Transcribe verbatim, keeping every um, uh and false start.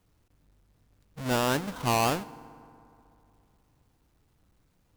男孩